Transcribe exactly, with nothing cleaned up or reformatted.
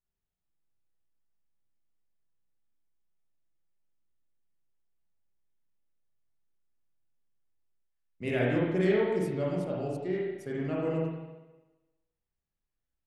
Mira, yo creo que si vamos a bosque sería una buena